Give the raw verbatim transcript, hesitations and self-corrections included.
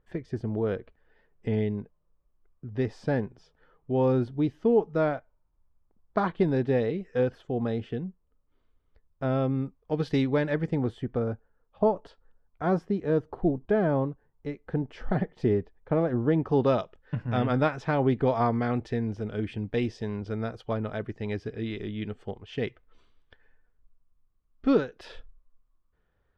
fixes and work in this sense was we thought that back in the day, Earth's formation, um, obviously when everything was super hot, as the Earth cooled down, it contracted, kind of like wrinkled up. Mm-hmm. Um, and that's how we got our mountains and ocean basins, and that's why not everything is a, a uniform shape. But